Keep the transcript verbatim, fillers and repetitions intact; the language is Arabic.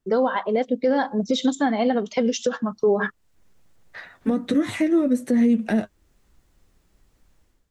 جو عائلات وكده، مفيش مثلا عيلة ما بتحبش تروح مطروح؟ مطروح حلوة بس هيبقى